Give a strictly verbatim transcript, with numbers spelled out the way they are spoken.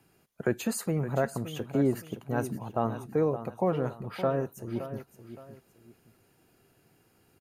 Речи своїм грекам, що київський князь Богдан Гатило також гнушається їхніх